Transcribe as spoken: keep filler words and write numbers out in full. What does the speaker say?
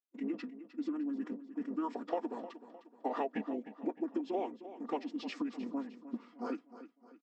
Can you, is there any way we can, we can verify, talk about uh, how people, what, what goes on when consciousness is free from the brain, right?